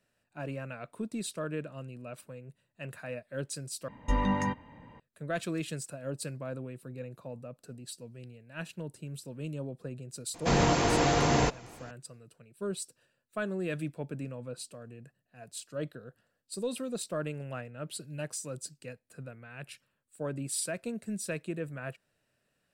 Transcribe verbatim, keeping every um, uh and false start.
Ariana Akuti started on the left wing, and Kaya Ercin started. Congratulations to Ercin, by the way, for getting called up to the Slovenian national team. Slovenia will play against Estonia and France on the twenty-first. Finally, Evi Popedinova started at striker. So those were the starting lineups. Next, let's get to the match. For the second consecutive match,